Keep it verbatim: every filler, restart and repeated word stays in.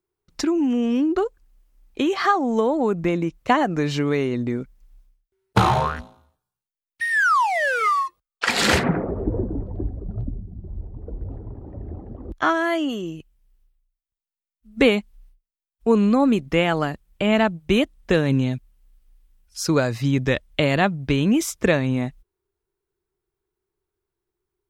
outro mundo e ralou o delicado joelho. Ai! B. O nome dela era Betânia. Sua vida era bem estranha.